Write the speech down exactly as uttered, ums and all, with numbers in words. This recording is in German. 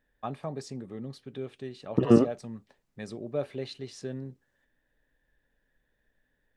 Anfang ein bisschen gewöhnungsbedürftig, auch dass sie Mhm. halt so mehr so oberflächlich sind.